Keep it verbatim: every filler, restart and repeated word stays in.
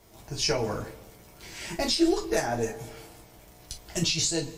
to show her. And she looked at it, and she said,